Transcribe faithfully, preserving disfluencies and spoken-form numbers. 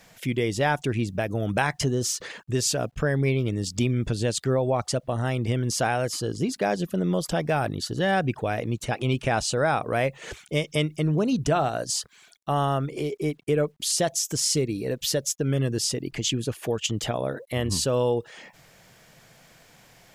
A few days after, he's back going back to this this uh, prayer meeting, and this demon-possessed girl walks up behind him and Silas, says, "These guys are from the Most High God." And he says, "Ah, be quiet." And he, ta- and he casts her out, right? And, and, and when he does, Um, it, it it upsets the city. It upsets the men of the city because she was a fortune teller. And mm-hmm. so